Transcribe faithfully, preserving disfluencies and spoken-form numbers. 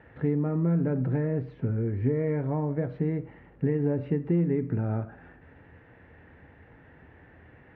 Très ma maladresse, j'ai renversé les assiettes et les plats.